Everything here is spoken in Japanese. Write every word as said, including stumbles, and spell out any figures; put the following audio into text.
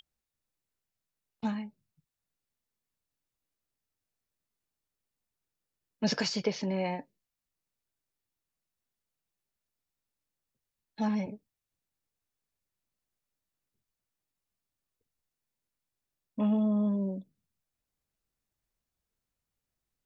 はい。難しいですね。はい。うーん。